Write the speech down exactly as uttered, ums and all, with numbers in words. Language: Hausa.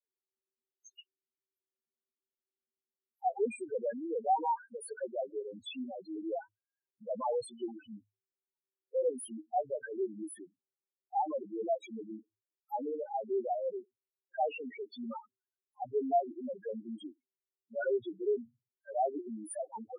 Akwai shugabanni da dama da suka jagoranci Najeriya da ma wasu jihohi irin su Abba Kabir Yusuf, Ahmad Bola Tinubu, Aminu Ado Bayero, Kashim Shettima, Abdullahi Umar Ganduje, Barau Jibrin, Rabi'u Musa Kwankwaso.